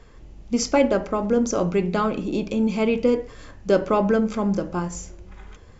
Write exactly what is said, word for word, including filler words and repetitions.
despite the problems or breakdowns it inherited the problems from the past